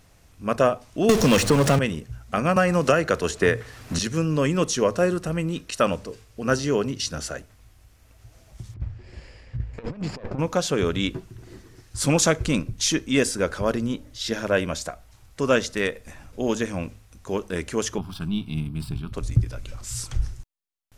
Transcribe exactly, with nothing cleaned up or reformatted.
また多くの人のために贖いの代価として自分の命を与えるために来たのと同じようにしなさい。この箇所よりその借金、主イエスが代わりに支払いましたと題して王ジェヒョン教師候補者にメッセージを取り次いでいただきます。